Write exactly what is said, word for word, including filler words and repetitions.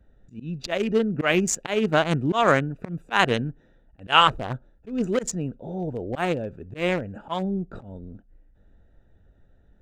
Jaden, Grace, Ava, and Lauren from Fadden, and Arthur, who is listening all the way over there in Hong Kong.